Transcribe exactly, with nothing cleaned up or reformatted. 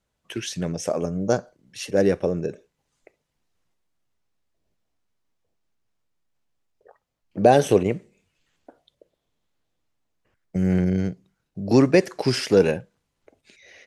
Türk sineması alanında bir şeyler yapalım dedim. Ben sorayım. Hmm, Gurbet Kuşları